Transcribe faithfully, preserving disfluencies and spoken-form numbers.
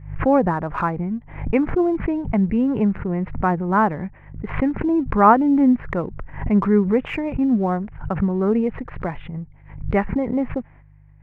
for that of Haydn, influencing and being influenced by the latter, the symphony broadened in scope and grew richer in warmth of melodious expression, definiteness of